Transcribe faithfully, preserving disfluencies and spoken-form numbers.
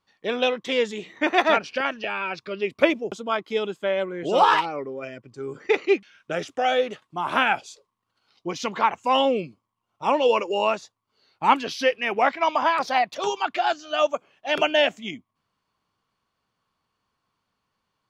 in a little tizzy, trying to strategize because these people, somebody killed his family or something. What? I don't know what happened to him. They sprayed my house with some kind of foam. I don't know what it was. I'm just sitting there working on my house. I had two of my cousins over and my nephew.